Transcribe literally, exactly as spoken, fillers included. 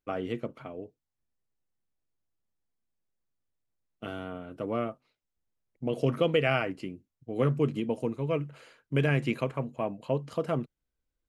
ไรให้กับเขาอ่าแต่ว่าบางคนก็ไม่ได้จริงผมก็ต้องพูดอย่างนี้บางคนเขาก็ไม่ได้จริงเขาทำความเขาเขาทำ